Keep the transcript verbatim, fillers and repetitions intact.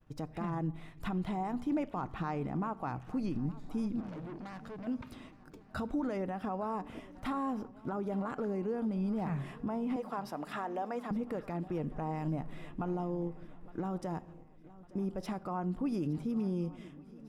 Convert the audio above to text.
จากการทำแท้งที่ไม่ปลอดภัยเนี่ยมากกว่าผู้หญิงที่อายุมากขึ้นนั้นเขาพูดเลยนะคะว่าถ้าเรายังละเลยเรื่องนี้เนี่ยไม่ให้ความสำคัญแล้วไม่ทำให้เกิดการเปลี่ยนแปลงเนี่ยมันเราเราจะมีประชากรผู้หญิงที่มี